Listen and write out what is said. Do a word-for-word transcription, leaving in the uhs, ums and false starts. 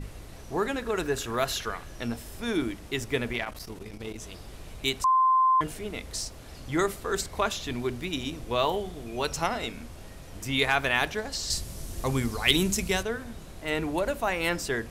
We're gonna go to this restaurant, and the food is gonna be absolutely amazing. It's in Phoenix. Your first question would be, well, what time? Do you have an address? Are we riding together? And what if I answered,